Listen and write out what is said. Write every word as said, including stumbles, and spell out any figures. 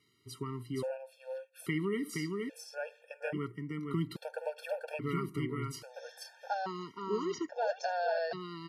It's one of your, one of your favorites, favorites, right? And then, we're, and then we're going to talk about your, your favorites. favorites. Uh, uh, we'll talk about uh,